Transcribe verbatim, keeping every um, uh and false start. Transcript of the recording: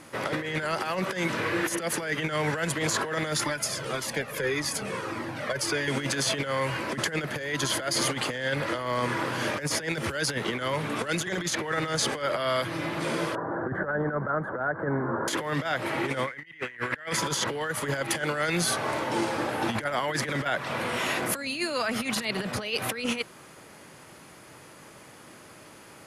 I mean, I don't think stuff like, you know, runs being scored on us lets us get phased. I'd say we just, you know, we turn the page as fast as we can um, and stay in the present, you know. Runs are going to be scored on us, but uh, we try and, you know, bounce back and score them back, you know, immediately. Regardless of the score, if we have ten runs, you got to always get them back. For you, a huge night at the plate, three hits.